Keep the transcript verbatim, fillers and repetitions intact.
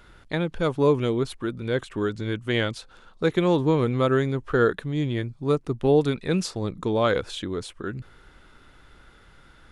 Anna Pavlovna whispered the next words in advance, like an old woman muttering the prayer at communion. "Let the bold and insolent Goliath," she whispered.